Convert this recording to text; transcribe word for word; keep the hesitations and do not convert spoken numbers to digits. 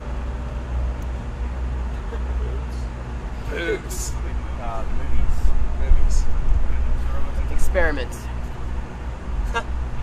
Boots. Uh, movies. Movies. Experiments.